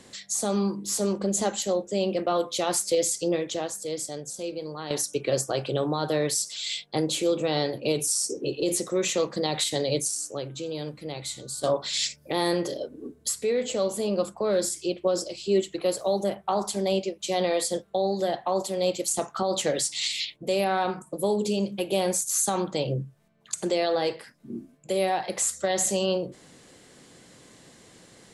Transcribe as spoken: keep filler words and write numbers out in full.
some some conceptual thing about justice, inner justice, and saving lives, because like, you know, mothers and children, it's it's a crucial connection. It's like genuine connection. So, and spiritual thing, of course, it was a huge, because all the alternative genres and all the alternative subcultures, they are voting against something. They're like, they are expressing